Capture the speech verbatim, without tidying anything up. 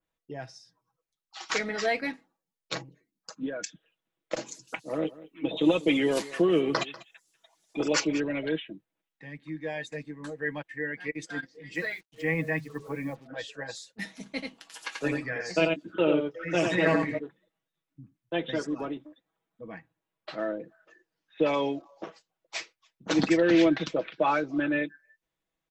Yes. Chairman Allegra? Yes. All right. Mister Leppa, you're approved. Good luck with your renovation. Thank you, guys. Thank you very much for hearing our case. And Jane, thank you for putting up with my stress. Thank you, guys. Thanks, uh, thanks, thanks everybody. Bye-bye. All right. So I'm going to give everyone just a five-minute